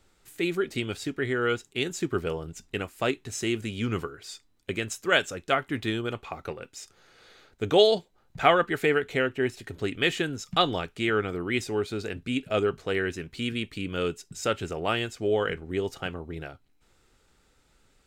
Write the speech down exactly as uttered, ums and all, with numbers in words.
favorite team of superheroes and supervillains in a fight to save the universe against threats like Doctor Doom and Apocalypse. The goal? Power up your favorite characters to complete missions, unlock gear and other resources, and beat other players in PvP modes such as Alliance War and Real-Time Arena.